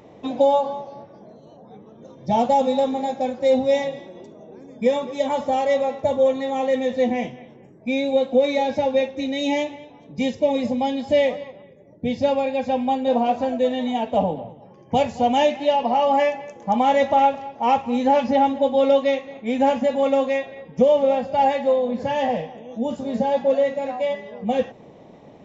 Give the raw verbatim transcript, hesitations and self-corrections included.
को ज्यादा विलंब न करते हुए, क्योंकि यहाँ सारे वक्ता बोलने वाले में से हैं कि वह कोई ऐसा व्यक्ति नहीं है जिसको इस मंच से पिछड़ा वर्ग संबंध में भाषण देने नहीं आता होगा, पर समय की अभाव है हमारे पास। आप इधर से हमको बोलोगे, इधर से बोलोगे, जो व्यवस्था है, जो विषय है, उस विषय को लेकर के मैं